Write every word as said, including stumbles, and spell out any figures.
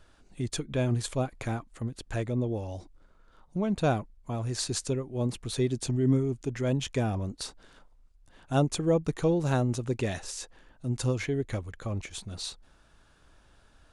He took down his flat cap from its peg on the wall and went out, while his sister at once proceeded to remove the drenched garments and to rub the cold hands of the guests until she recovered consciousness.